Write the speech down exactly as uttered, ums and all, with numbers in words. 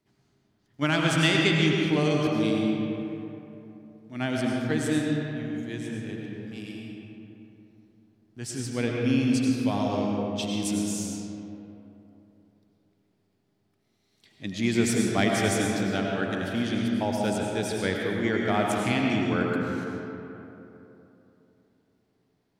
When I was naked, you clothed me. When I was in prison, you visited me. This is what it means to follow Jesus. And Jesus invites us into that work. In Ephesians, Paul says it this way, for we are God's handiwork,